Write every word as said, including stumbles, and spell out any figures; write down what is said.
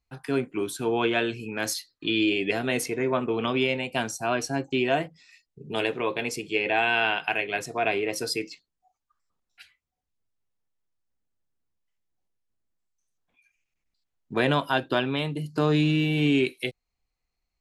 que incluso voy al gimnasio. Y déjame decirte que cuando uno viene cansado de esas actividades, no le provoca ni siquiera arreglarse para ir a esos sitios. Bueno, actualmente estoy